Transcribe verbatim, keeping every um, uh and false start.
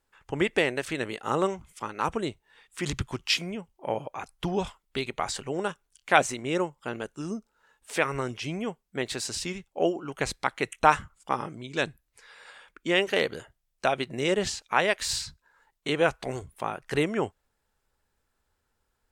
På midtbanen der finder vi Alain fra Napoli, Philippe Coutinho og Arthur, begge Barcelona, Casemiro, Real Madrid, Fernandinho, Manchester City og Lucas Paquetá fra Milan. I angrebet David Neres, Ajax, Everton fra Grêmio,